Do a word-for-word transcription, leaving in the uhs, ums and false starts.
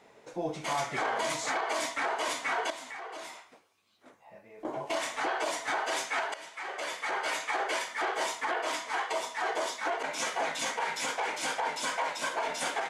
forty-five degrees. Heavier cock.